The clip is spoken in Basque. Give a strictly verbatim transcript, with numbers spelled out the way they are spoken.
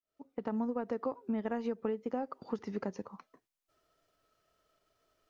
eta modu bateko migrazio politikak justifikatzeko.